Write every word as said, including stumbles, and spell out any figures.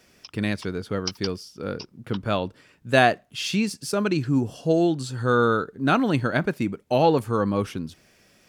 can answer this, whoever feels uh, compelled, that she's somebody who holds her, not only her empathy, but all of her emotions